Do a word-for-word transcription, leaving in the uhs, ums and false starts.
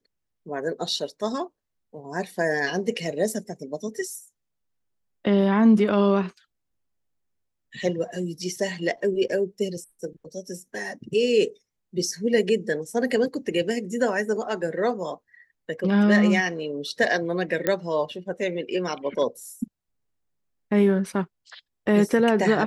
وبعدين قشرتها. وعارفة عندك هراسة بتاعت البطاطس؟ آه عندي اه واحدة. حلوة قوي دي، سهلة قوي قوي، بتهرس البطاطس بقى بإيه، بسهولة جدا. أصل أنا كمان كنت جايباها جديدة وعايزة بقى أجربها، فكنت بقى اه يعني مشتاقة إن أنا أجربها وأشوف هتعمل إيه مع البطاطس. ايوه صح. آه طلعت بقى مسكتها